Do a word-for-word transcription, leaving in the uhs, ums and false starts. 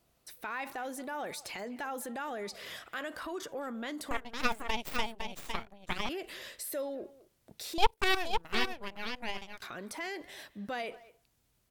five thousand dollars, ten thousand dollars on a coach or a mentor. Right? So keep that in mind when you're writing content, but